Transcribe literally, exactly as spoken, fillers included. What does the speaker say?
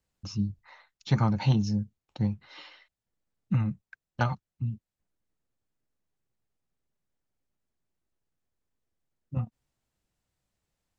机，最高的配置。对，嗯，然后嗯嗯